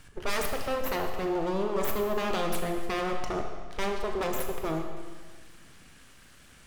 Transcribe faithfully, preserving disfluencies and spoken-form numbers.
Voice became soft and Levine, listening without answering, found the voice reply.